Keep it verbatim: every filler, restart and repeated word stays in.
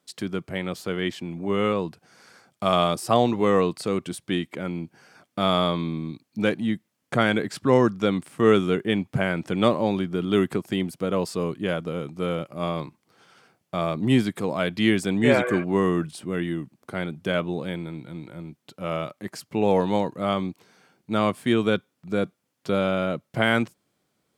to the pain observation world, uh, sound world, so to speak, and um, that you kind of explored them further in Panther, not only the lyrical themes, but also, yeah, the the um, uh, musical ideas and musical yeah, yeah. words where you kind of dabble in and and, and uh, explore more. Um, now I feel that that uh, Panther